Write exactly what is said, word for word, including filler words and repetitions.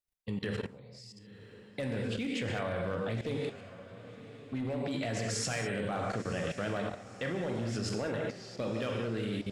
in different ways. In the future, however, I think we won't be as excited about Kubernetes, right? Like, everyone uses Linux, but we don't really